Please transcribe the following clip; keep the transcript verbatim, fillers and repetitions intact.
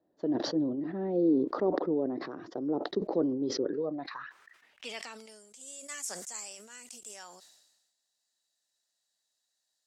สนับสนุนให้ครอบครัวนะคะสำหรับทุกคนมีส่วนร่วมนะคะกิจกรรมหนึ่งที่น่าสนใจมากทีเดียว